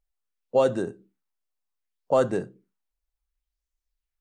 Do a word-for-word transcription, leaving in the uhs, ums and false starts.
قد قد